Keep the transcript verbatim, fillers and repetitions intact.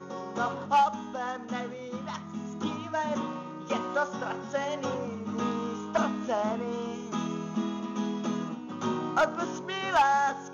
No hopem nejvíc kývej, je to ztracený, ztracený. Odpust mi lásku.